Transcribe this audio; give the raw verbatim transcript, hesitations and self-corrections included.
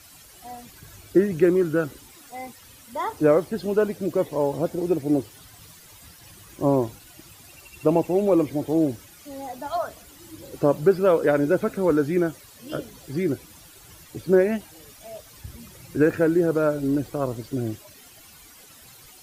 اه ايه الجميل ده؟ اه ده لو عرفت اسمه ده ليك مكافأة اهو. هات العود اللي في النص. اه ده مطعوم ولا مش مطعوم؟ ده عود. طب بذرة يعني ده فاكهة ولا زينة؟ زينة. زينة. اسمها ايه؟ اه ده يخليها بقى الناس تعرف اسمها ايه.